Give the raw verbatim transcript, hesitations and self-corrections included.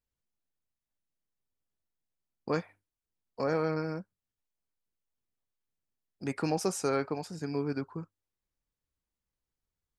Ouais, ouais, ouais, ouais, ouais. Mais comment ça, ça, comment ça, c'est mauvais de quoi?